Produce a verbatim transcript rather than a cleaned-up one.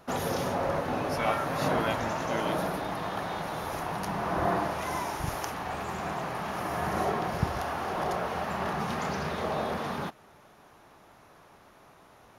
За человеком повезет.